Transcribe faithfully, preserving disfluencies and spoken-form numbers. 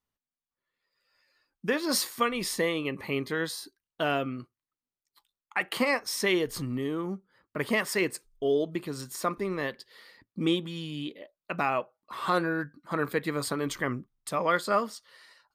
There's this funny saying in painters. Um, I can't say it's new, but I can't say it's old because it's something that maybe about one hundred, one hundred fifty of us on Instagram tell ourselves.